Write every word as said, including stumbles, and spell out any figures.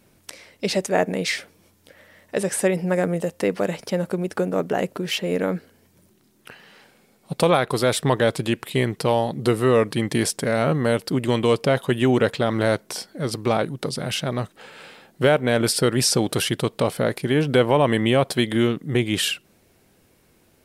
És hát Verne is ezek szerint megemlítette egy barátjának, hogy mit gondol Bly külsejéről. A találkozást magát egyébként a The World intézte el, mert úgy gondolták, hogy jó reklám lehet ez Bly utazásának. Verne először visszautasította a felkérést, de valami miatt végül mégis